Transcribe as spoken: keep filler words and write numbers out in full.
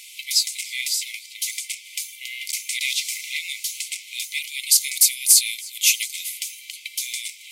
разумею, сам таких горячих проблемы. Первая низкая мотивация учеников.